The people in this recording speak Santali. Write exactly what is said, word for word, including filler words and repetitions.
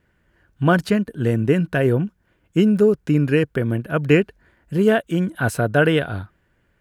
ᱢᱟᱨᱪᱮᱱᱴ ᱞᱮᱱᱫᱮᱱ ᱛᱟᱭᱚᱢ ᱤᱧ ᱫᱚ ᱛᱤᱱᱨᱮ ᱯᱮᱢᱮᱱᱴ ᱟᱯᱰᱮᱴ ᱨᱮᱭᱟᱜ ᱤᱧ ᱟᱸᱥᱟ ᱫᱟᱲᱤᱭᱟᱜᱼᱟ ?